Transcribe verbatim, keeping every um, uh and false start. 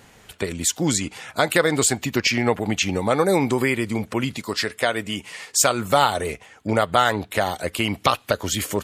Telli, scusi, anche avendo sentito Cirino Pomicino, ma non è un dovere di un politico cercare di salvare una banca che impatta così fortemente